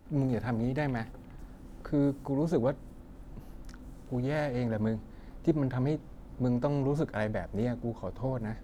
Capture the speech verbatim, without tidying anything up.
มึงอย่าทำงี้ได้ไหมคือกูรู้สึกว่ากูแย่เองแหละมึงที่มันทำให้มึงต้องรู้สึกอะไรแบบนี้กูขอโทษนะ